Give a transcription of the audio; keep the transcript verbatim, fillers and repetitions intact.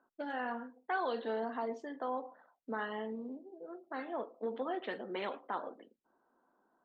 对啊，但我觉得还是都蛮蛮有，我不会觉得没有道理。